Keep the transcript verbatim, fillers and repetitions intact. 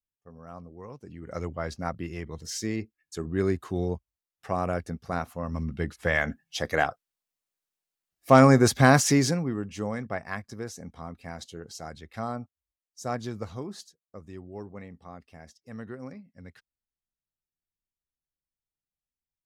from around the world that you would otherwise not be able to see. It's a really cool product and platform. I'm a big fan. Check it out. Finally, this past season, we were joined by activist and podcaster Saajid Khan. Saajid is the host of the award-winning podcast Immigrantly and the